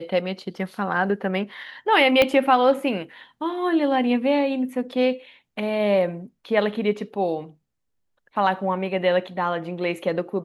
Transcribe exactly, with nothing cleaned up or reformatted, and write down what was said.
Até minha tia tinha falado também. Não, e a minha tia falou assim: olha, Larinha, vê aí, não sei o quê. É, que ela queria, tipo, falar com uma amiga dela que dá aula de inglês, que é do clube